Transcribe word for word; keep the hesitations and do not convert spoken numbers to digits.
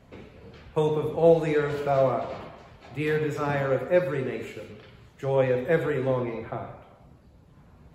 Hope of all the earth thou art, dear desire of every nation, joy of every longing heart.